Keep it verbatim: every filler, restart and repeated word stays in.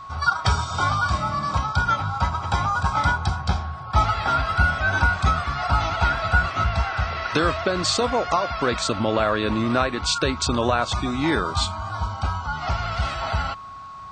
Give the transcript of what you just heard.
There have been several outbreaks of malaria in the United States in the last few years.